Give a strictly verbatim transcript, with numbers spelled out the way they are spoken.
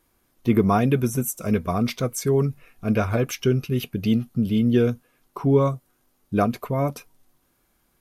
Die Gemeinde besitzt eine Bahnstation an der halbstündlich bedienten Linie Chur–Landquart.